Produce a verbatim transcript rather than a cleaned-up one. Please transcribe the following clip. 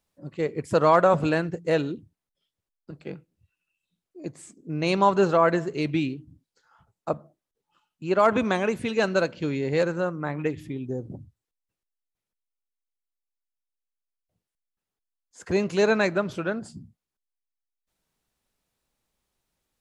Okay, it's a rod of length L. Okay, its name of this rod is A B. अब ये rod भी magnetic field के अंदर रखी हुई है. Here is a magnetic field there. Screen clear है ना एकदम students?